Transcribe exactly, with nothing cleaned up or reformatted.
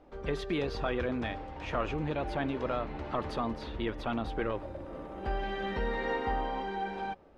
S B S հայերենն է, շարժուն հեռացայինի վրա, առցանց և ցանասպիրով։